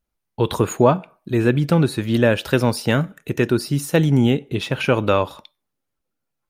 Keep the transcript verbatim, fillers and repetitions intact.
Autrefois, les habitants de ce village très ancien étaient aussi saliniers et chercheurs d'or.